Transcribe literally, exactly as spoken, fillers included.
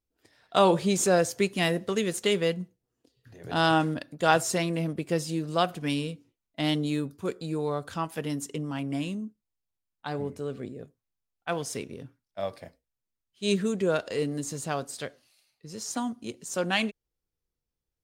Oh, he's uh, speaking, I believe it's David. David. Um, God's saying to him, because you loved me and you put your confidence in my name, I will mm. deliver you. I will save you. Okay. He who do, and this is how it starts. Is this Psalm? So ninety.